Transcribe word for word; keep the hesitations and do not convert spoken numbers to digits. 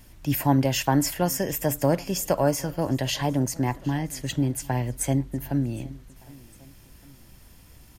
Die Form der Schwanzflosse ist das deutlichste äußere Unterscheidungsmerkmal zwischen den zwei rezenten Familien.